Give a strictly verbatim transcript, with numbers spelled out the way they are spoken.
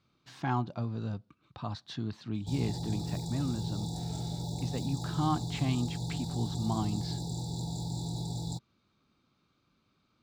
found over the past two or three years doing tech minimalism is that you can't change people's minds